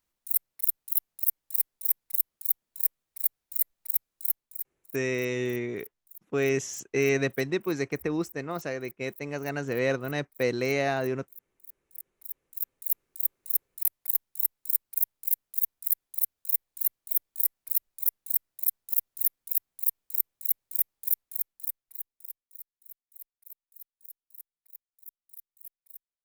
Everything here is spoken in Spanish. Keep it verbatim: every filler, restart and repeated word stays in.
Este, pues, eh, depende, pues, de qué te guste, ¿no? O sea, de qué tengas ganas de ver, de una pelea, de uno